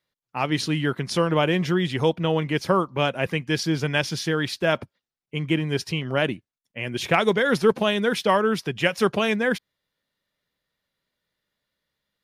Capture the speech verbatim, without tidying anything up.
Obviously, you're concerned about injuries. You hope no one gets hurt, but I think this is a necessary step in getting this team ready. And the Chicago Bears, they're playing their starters. The Jets are playing their